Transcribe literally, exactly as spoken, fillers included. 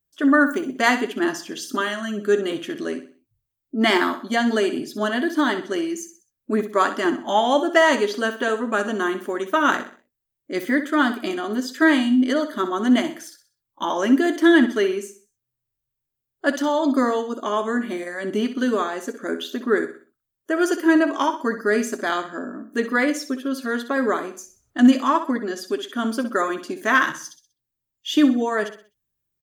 Mister Murphy, baggage master, smiling good-naturedly. Now, young ladies, one at a time, please. We've brought down all the baggage left over by the nine forty-five. If your trunk ain't on this train, it'll come on the next. All in good time, please. A tall girl with auburn hair and deep blue eyes approached the group. There was a kind of awkward grace about her, the grace which was hers by rights, and the awkwardness which comes of growing too fast. She wore a